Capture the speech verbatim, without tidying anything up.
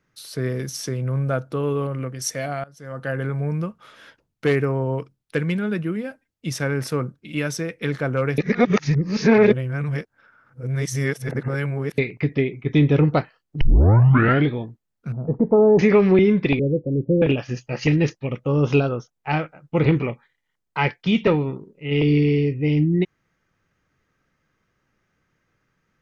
se, se inunda todo, lo que sea, se va a caer el mundo, pero termina la lluvia y sale el sol y hace el calor este. Mira, Iván, ve, no hiciste este tipo de movies. Que, que te, que te interrumpa. Algo. Ajá. Es que todavía sigo muy intrigado con eso de las estaciones por todos lados. Ah, por ejemplo, aquí te, eh, de